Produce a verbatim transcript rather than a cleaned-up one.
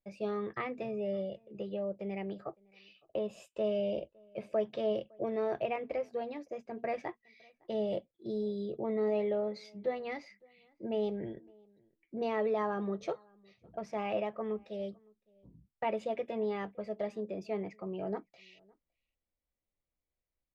antes de, de yo tener a mi hijo, este, fue que uno, eran tres dueños de esta empresa, eh, y uno de los dueños me, me hablaba mucho, o sea, era como que parecía que tenía pues otras intenciones conmigo, ¿no?